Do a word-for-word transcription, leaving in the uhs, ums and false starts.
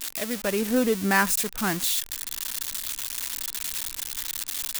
Everybody hooted Master Punch.